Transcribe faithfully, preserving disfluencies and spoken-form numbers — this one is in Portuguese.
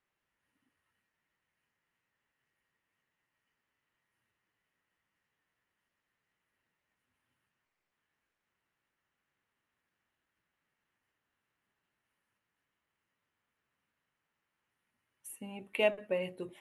Sim, porque é perto.